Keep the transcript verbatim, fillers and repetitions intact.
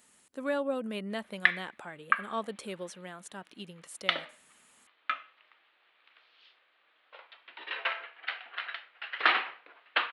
The railroad made nothing on that party, and all the tables around stopped eating to stare.